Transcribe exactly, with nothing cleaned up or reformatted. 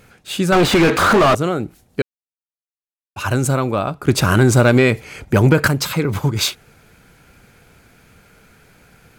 시상식에 탁 나와서는 바른 사람과 그렇지 않은 사람의 명백한 차이를 보고 계시.